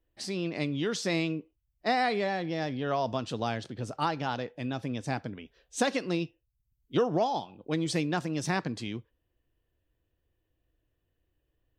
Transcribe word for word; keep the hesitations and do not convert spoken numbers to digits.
vaccine and you're saying, eh, yeah, yeah, you're all a bunch of liars because I got it and nothing has happened to me. Secondly, you're wrong when you say nothing has happened to you.